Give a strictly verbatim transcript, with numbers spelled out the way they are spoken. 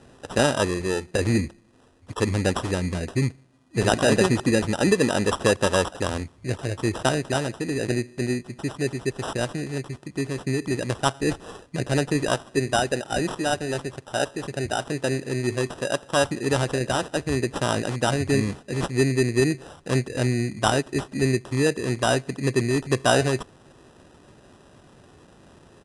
also das ist, wie könnte man dazu sagen, das sind, das hat dann natürlich wieder einen anderen Anderswert herausgehauen. Ja, das ist klar, klar, natürlich, also wenn die zwischenmenschliche Verstärkung ist natürlich durchaus möglich, aber Fakt ist, man kann natürlich auch den Wahl dann ausladen, dass es verkauft ist, kann davon dann die höchste abkaufen oder halt eine Gasrechnung bezahlen. Also dahingehend, es ist Win-Win-Win und ähm, Wald ist limitiert und Wald wird immer benötigt, das heißt,